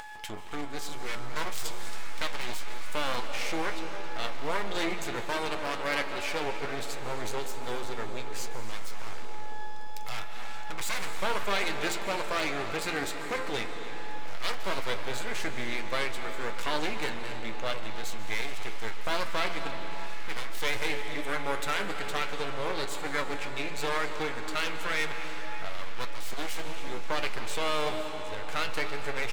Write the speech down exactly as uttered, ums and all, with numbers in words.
to improve. This is where most companies fall short. Uh, warm leads that are followed up on right after the show will produce more results than those that are weeks or months behind. Uh, number seven, qualify and disqualify your visitors quickly. Unqualified visitors should be invited to refer a colleague and, and be politely disengaged. If they're qualified, you can you know, say, hey, you've earned more time, we can talk a little more, let's figure out what your needs are, including the time frame, uh, what the solution your product can solve, their contact information,